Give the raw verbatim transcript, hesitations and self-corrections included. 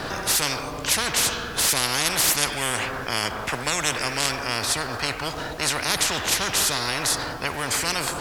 some church signs that were uh, promoted among uh, certain people. These are actual church signs that were in front of